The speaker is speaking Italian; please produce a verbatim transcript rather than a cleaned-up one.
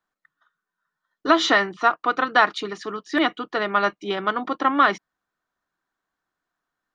La scienza potrà darci le soluzioni a tutte le malattie, ma non potrà mai